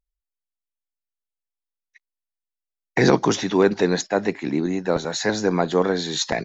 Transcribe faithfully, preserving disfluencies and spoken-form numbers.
És el constituent en estat d'equilibri dels acers de major resistència.